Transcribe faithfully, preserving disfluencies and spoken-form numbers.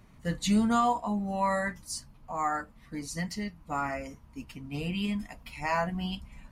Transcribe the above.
The Juno Awards are presented by the Canadian Academy